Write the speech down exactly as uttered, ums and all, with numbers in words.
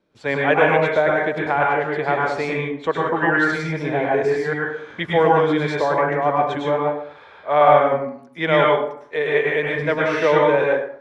Same, I don't expect Fitzpatrick to have the same sort of career season he had this year before losing his starting job to Tua. Um, you know, and he's never showed that